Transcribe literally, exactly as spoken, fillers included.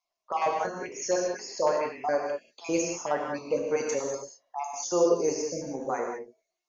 Carbon itself is solid at case hardening temperatures and so is immobile.